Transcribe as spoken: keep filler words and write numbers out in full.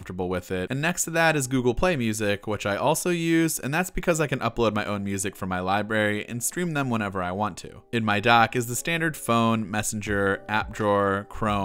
comfortable with it. And next to that is Google Play Music, which I also use, and that's because I can upload my own music from my library and stream them whenever I want to. In my dock is the standard phone, Messenger, app drawer, Chrome,